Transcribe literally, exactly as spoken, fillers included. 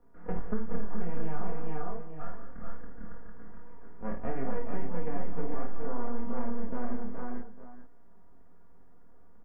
Anyway, thank you guys so much for all the